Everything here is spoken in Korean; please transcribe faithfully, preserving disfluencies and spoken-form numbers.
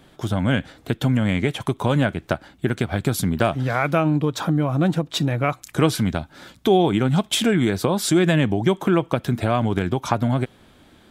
구성을 대통령에게 적극 건의하겠다 이렇게 밝혔습니다. 야당도 참여하는 협치내각? 그렇습니다. 또 이런 협치를 위해서 스웨덴의 목욕클럽 같은 대화 모델도 가동하겠다.